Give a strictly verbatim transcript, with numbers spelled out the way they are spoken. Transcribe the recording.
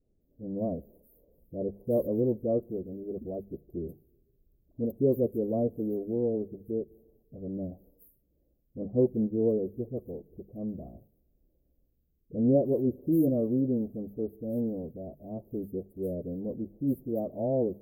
in life. That it's felt a little darker than you would have liked it to. When it feels like your life or your world is a bit of a mess. When hope and joy are difficult to come by. And yet what we see in our reading from First Samuel that Ashley just read, and what we see throughout all of